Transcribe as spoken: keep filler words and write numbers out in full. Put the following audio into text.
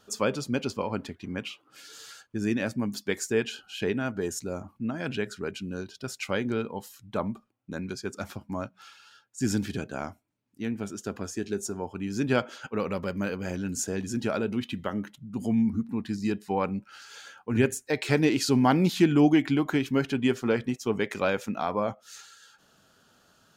Zweites Match, das war auch ein Tag-Team-Match. Wir sehen erstmal Backstage Shayna Baszler, Nia Jax, Reginald, das Triangle of Dump, nennen wir es jetzt einfach mal. Sie sind wieder da. Irgendwas ist da passiert letzte Woche. Die sind ja, oder, oder bei, bei Hell in a Cell, die sind ja alle durch die Bank drum hypnotisiert worden. Und jetzt erkenne ich so manche Logiklücke. Ich möchte dir vielleicht nicht so weggreifen, aber